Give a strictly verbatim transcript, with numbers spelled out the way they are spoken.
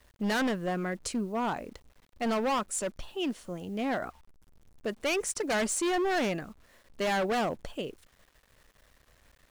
None of them are too wide, and the walks are painfully narrow. But thanks to Garcia Moreno, they are well paved.